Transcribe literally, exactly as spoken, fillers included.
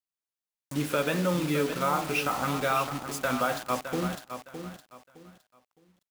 Die Verwendung geografischer Angaben ist ein weiterer Punkt,